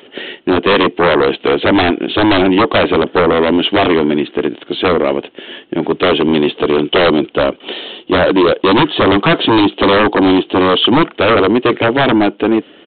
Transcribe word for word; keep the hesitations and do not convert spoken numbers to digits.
näitä eri puolueista. Ja saman, samanhan jokaisella puolueella on myös varjoministerit, jotka seuraavat jonkun toisen ministeriön toimintaa. Ja, ja, ja nyt siellä on kaksi ministeriä ulkoministeriössä, mutta ei ole mitenkään varma, että niitä